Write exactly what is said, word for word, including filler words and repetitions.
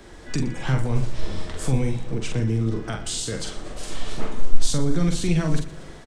didn't have one for me, which made me a little upset. So we're going to see how this